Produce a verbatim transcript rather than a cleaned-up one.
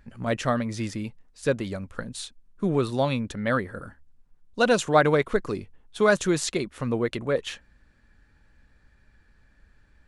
"My charming Zizi," said the young prince, who was longing to marry her, "let us ride away quickly, so as to escape from the wicked witch."